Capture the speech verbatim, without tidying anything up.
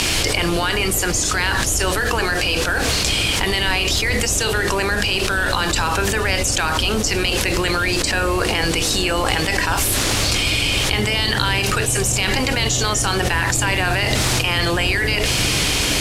and one in some scrap silver glimmer paper. And then I adhered the silver glimmer paper on top of the red stocking to make the glimmery toe and the heel and the cuff. And then I put some Stampin' Dimensionals on the back side of it and layered it